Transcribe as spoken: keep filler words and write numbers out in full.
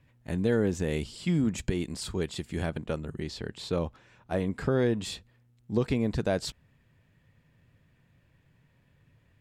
And there is a huge bait and switch if you haven't done the research. So I encourage looking into that.